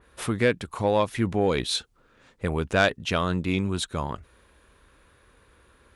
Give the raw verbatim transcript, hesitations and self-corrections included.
forget to call off your boys." And with that, John Dean was gone.